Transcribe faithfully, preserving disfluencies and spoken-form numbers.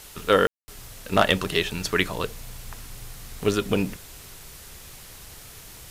or not implications, what do you call it? Was it when